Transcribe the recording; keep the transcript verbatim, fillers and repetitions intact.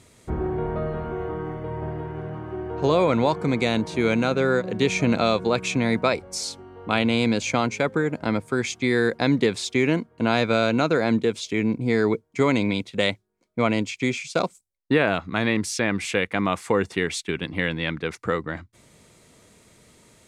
Hello and welcome again to another edition of Lectionary Bites. My name is Sean Shepard. I'm a first-year MDiv student, and I have another MDiv student here w- joining me today. You want to introduce yourself? Yeah, my name's Sam Schick. I'm a fourth-year student here in the MDiv program.